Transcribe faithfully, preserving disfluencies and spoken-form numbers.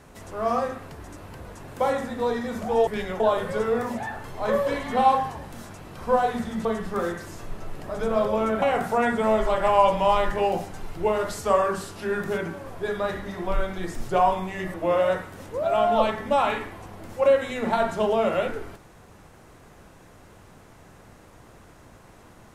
Right? Basically, this is all thing I do. I think up crazy big tricks, and then I learn. I have friends that are always like, oh, Michael, work's so stupid. They make me learn this dumb new work. And I'm like, mate, whatever you had to learn,